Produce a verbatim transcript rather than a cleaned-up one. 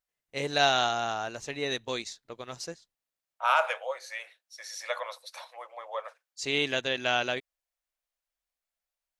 Es la, la serie de Boys, ¿lo conoces? Ah, The Boys, sí. Sí, sí, sí, la conozco, está muy, muy buena. Sí, la, la, la vi